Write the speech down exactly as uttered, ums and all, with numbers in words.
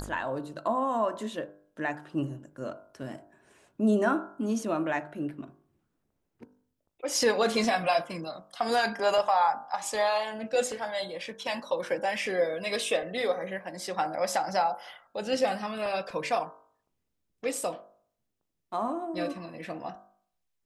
起来，我就觉得哦，就是 BLACKPINK 的歌。对，你呢？你喜欢 BLACKPINK 吗？我喜我挺喜欢 BLACKPINK 的，他们的歌的话啊，虽然歌词上面也是偏口水，但是那个旋律我还是很喜欢的。我想一下，我最喜欢他们的口哨，Whistle，你有哦，听过那首吗？